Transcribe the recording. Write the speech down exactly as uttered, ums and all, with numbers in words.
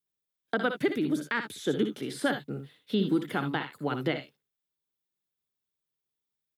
Uh, but Pippi was absolutely certain he would come back one day.